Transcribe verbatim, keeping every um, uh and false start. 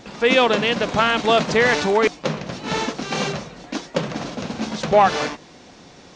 Field and into Pine Bluff territory. Sparkman